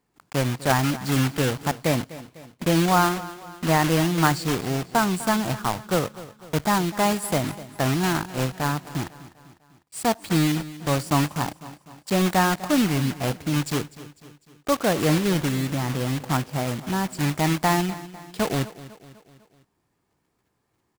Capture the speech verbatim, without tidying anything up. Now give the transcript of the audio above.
健全人格发展。另外，夜铃嘛是有放松的效果，会当改善肠仔的甲痛、舌片无爽快，增加困眠的品质。不过，杨幼儿夜铃看起来嘛真简单，却有